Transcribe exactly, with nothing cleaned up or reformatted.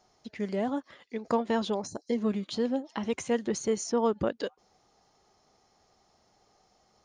Particulière, une convergence évolutive avec celle de ces sauropodes.